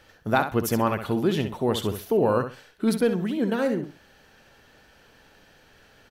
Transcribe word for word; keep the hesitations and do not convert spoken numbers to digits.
That puts him on a collision course with Thor, who's been reunited